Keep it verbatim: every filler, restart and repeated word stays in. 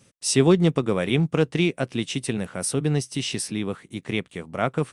Сегодня поговорим про три отличительных особенности счастливых и крепких браков